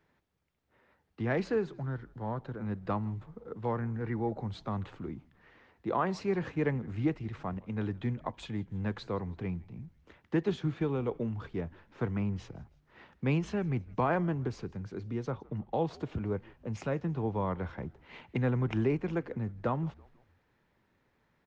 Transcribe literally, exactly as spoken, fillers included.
Die huise is onder water in 'n dam waarin riool konstant vloei. Die A N C-regering weet hiervan en hulle doen absoluut niks daaromtrent nie. Dit is hoeveel hulle omgee vir mense. Mense met baie min besittings is besig om alles te verloor, insluitend hul waardigheid, en hulle moet letterlik in 'n dam